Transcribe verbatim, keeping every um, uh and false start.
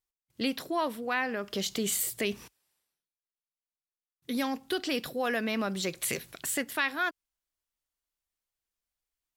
Les trois voies là, que je t'ai citées, ils ont toutes les trois le même objectif. C'est de faire rentrer